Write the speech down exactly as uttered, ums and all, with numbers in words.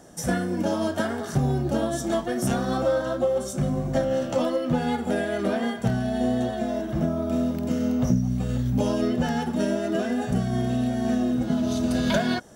Estando tan juntos no pensábamos nunca volver de lo eterno, volver de lo eterno.